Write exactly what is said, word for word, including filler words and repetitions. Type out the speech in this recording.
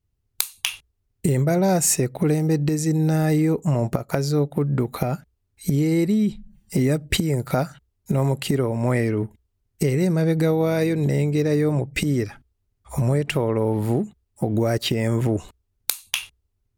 Embalaasi ekulembedde zinnaayo mu mpaka z'okudduka y'eri eya ppinka n'omukira omweru era emabega waayo nnengerayo omupiira omwetooloovu ogwa kyenvu.